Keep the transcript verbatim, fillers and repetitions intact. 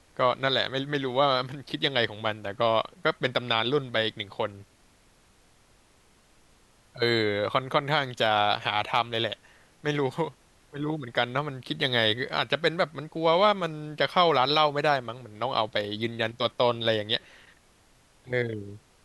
ก็นั่นแหละไม่ไม่รู้ว่ามันคิดยังไงของมันแต่ก็ก็เป็นตำนานรุ่นไปอีกหนึ่งคนเออค่อนค่อนข้างจะหาทำเลยแหละไม่รู้ไม่รู้เหมือนกันนะมันคิดยังไงคืออาจจะเป็นแบบมันกลัวว่ามันจะเข้าร้านเหล้าไม่ได้มั้งเหมือนต้องเอาไปยืนยันตัวตนอะไรอย่างเงี้ยเออ